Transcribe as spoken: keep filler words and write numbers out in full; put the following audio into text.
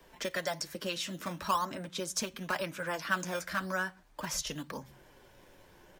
Trick identification from palm images taken by infrared handheld camera, questionable.